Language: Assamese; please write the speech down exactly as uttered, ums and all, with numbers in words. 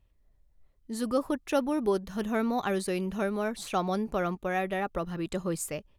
যোগসূত্ৰবোৰ বৌদ্ধ ধৰ্ম আৰু জৈন ধৰ্মৰ শ্ৰমণ পৰম্পৰাৰ দ্বাৰা প্ৰভাৱিত হৈছে।